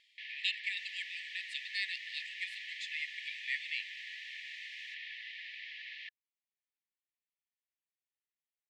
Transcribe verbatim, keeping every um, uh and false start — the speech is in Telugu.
అందుకే అందుబాటులో ఉండే చవకైన ఆరోగ్య సంరక్షణ ఎంపికలు లేవని